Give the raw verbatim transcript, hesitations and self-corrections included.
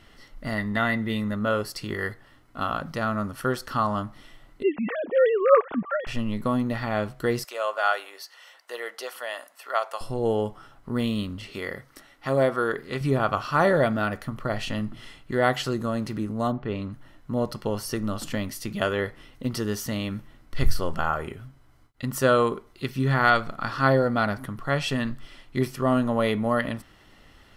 and nine being the most here, uh, down on the first column, if you have very low compression, you're going to have grayscale values that are different throughout the whole range here. However, if you have a higher amount of compression, you're actually going to be lumping multiple signal strengths together into the same pixel value. And so if you have a higher amount of compression, you're throwing away more information.